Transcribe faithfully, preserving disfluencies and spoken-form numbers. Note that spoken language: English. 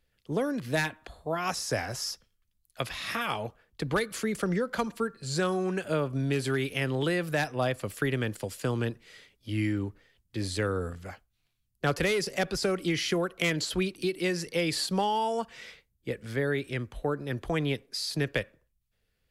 Learn that process of how to break free from your comfort zone of misery and live that life of freedom and fulfillment you deserve. Now, today's episode is short and sweet. It is a small yet very important and poignant snippet